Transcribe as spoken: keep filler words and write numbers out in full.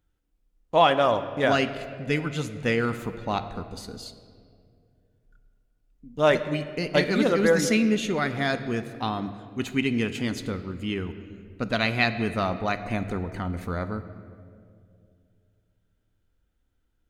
Oh, I know. Yeah. Like, they were just there for plot purposes. Like, we, it, like, it, was, it was very... the same issue I had with, um, which we didn't get a chance to review, but that I had with uh, Black Panther Wakanda Forever.